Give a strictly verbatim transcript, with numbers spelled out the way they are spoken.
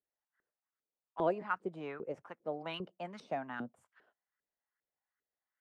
All you have to do is click the link in the show notes.